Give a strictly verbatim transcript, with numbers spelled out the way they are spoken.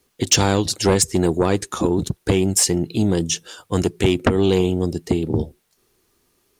A child dressed in a white coat paints an image on the paper laying on the table.